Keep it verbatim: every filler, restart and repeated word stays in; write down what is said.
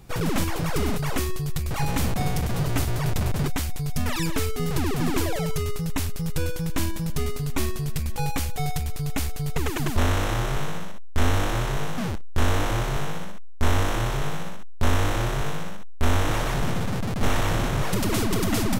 You